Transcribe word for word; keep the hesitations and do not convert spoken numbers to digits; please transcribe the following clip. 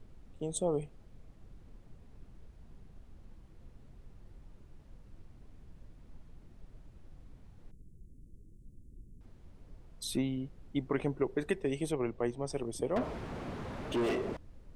quién sabe. Sí, y por ejemplo, ¿ves que te dije sobre el país más cervecero? Que